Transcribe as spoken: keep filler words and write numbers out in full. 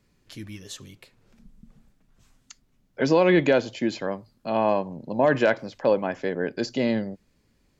Q B this week? There's a lot of good guys to choose from. Um, Lamar Jackson is probably my favorite. This game